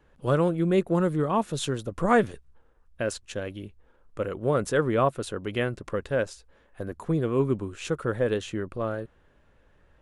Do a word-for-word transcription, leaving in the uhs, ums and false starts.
"Why don't you make one of your officers the private?" asked Shaggy. But at once every officer began to protest, and the Queen of Oogaboo shook her head as she replied,